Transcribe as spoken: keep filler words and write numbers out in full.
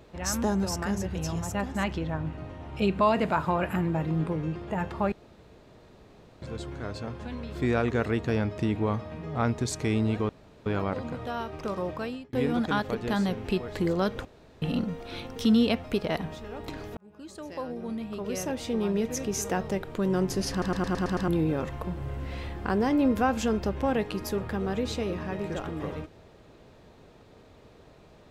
Стану сказывать я сказки. Эй бад бахар анbarin bui dar poi de su casa, fidalga rica y antigua, antes que Íñigo de Abarca. Viendo que fallece, kołysał się niemiecki statek płynący z New Yorku, a na nim Wawrzon Toporek i córka Marysia jechali do Ameryki.